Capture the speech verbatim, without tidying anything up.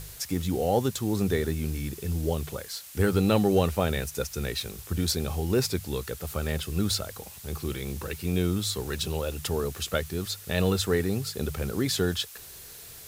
This gives you all the tools and data you need in one place. They're the number one finance destination, producing a holistic look at the financial news cycle, including breaking news, original editorial perspectives, analyst ratings, independent research,